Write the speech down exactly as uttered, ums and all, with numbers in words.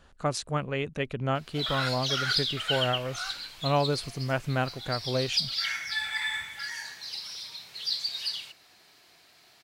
Consequently, they could not keep on longer than fifty-four hours, and all this was a mathematical calculation.